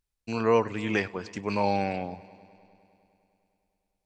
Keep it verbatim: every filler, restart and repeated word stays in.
Un olor horrible después, tipo no...